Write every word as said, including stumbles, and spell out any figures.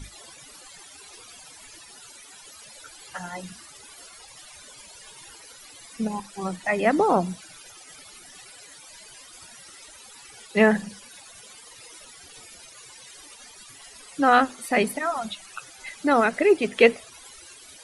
Ai, nossa, aí é bom. É. Nossa, isso é ótimo. Não, eu acredito que